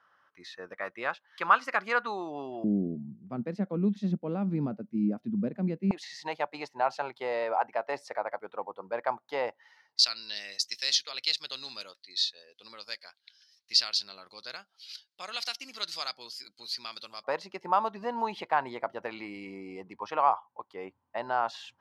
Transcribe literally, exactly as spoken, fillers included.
της δεκαετίας. Και μάλιστα η καριέρα του Βαν Πέρσι ακολούθησε σε πολλά βήματα τη, αυτή του Μπέρκαμ, γιατί στη συνέχεια πήγε στην Arsenal και αντικατέστησε κατά κάποιο τρόπο τον Μπέρκαμ και σαν ε, στη θέση του, αλλά και με το νούμερο, της, ε, το νούμερο δέκα της Arsenal αργότερα. Παρ' όλα αυτά, αυτή είναι η πρώτη φορά που, που θυμάμαι τον Βαν Πέρσι και θυμάμαι ότι δεν μου είχε κάνει για κάποια τρελή εντύπωση. Έλεγα, οκ, okay, ένας